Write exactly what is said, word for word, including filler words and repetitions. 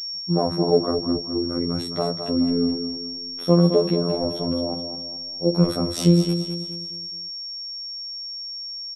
まあ、不合格になりましたという、その時の、その、奥野さんの心